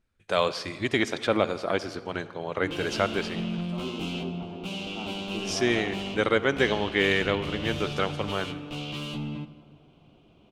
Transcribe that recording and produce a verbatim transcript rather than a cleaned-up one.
Está, sí. Viste que esas charlas a veces se ponen como re interesantes y sí, de repente como que el aburrimiento se transforma en